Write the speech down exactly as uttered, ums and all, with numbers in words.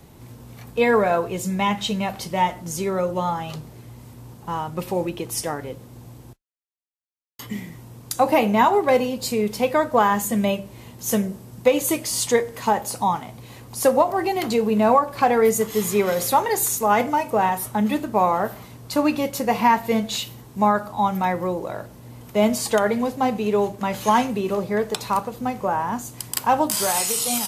arrow is matching up to that zero line uh, before we get started. Okay, now we're ready to take our glass and make some basic strip cuts on it. So what we're going to do, we know our cutter is at the zero, so I'm going to slide my glass under the bar till we get to the half inch mark on my ruler. Then starting with my beetle, my flying beetle here at the top of my glass, I will drag it down.